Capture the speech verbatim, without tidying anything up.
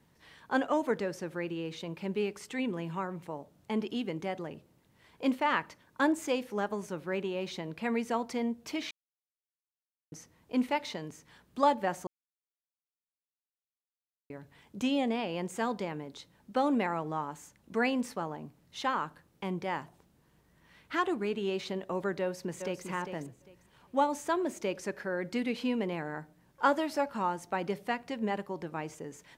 An overdose of radiation can be extremely harmful and even deadly. In fact, unsafe levels of radiation can result in tissue infections, blood vessel failure, D N A and cell damage, bone marrow loss, brain swelling, shock, and death. How do radiation overdose mistakes happen? While some mistakes occur due to human error, others are caused by defective medical devices